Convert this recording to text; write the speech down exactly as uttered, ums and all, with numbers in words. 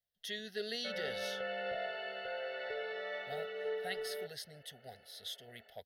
to the leaders. Well, thanks for listening to Once a Story podcast.